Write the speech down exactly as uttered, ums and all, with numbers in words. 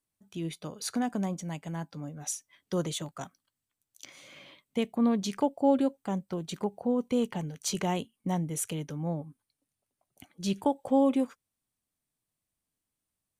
っていう人少なくないんじゃないかなと思います。どうでしょうか。で、この自己効力感と自己肯定感の違いなんですけれども、自己効力